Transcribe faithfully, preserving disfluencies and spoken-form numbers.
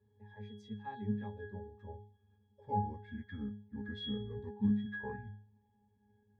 还是其他灵长类动物中，矿鹅皮质有着显然的个体差异。